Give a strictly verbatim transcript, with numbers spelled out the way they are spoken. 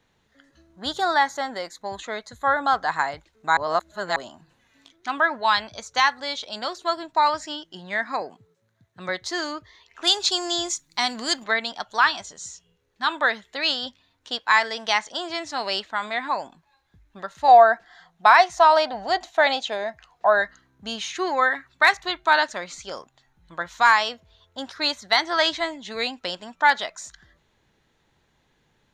We can lessen the exposure to formaldehyde by all of the following. Number one, establish a no-smoking policy in your home. Number two, clean chimneys and wood-burning appliances. Number three, keep idling gas engines away from your home. Number four, buy solid wood furniture or be sure pressed wood products are sealed. Number five, increase ventilation during painting projects.